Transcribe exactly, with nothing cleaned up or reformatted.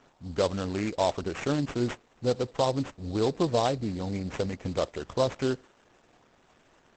Governor Lee offered assurances that the province will provide the Yongin Semiconductor Cluster